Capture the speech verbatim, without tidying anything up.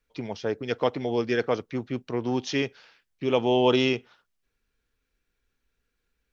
cottimo, sai? Quindi a cottimo vuol dire cosa? Più, più produci, più lavori.